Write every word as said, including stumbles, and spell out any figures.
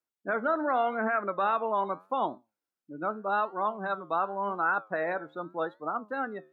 Now, there's nothing wrong in having a Bible on a phone. There's nothing wrong in having a Bible on an iPad or someplace, but I'm telling you,